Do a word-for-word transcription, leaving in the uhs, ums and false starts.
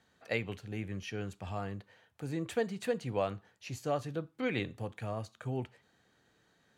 able to leave insurance behind, because in twenty twenty-one she started a brilliant podcast called